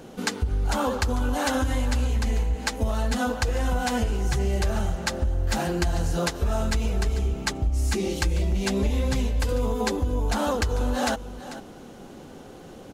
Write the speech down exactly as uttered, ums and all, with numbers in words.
Au kuna wengine wanapewa izira kanazopa mimi, sijui ni mimi tu au kuna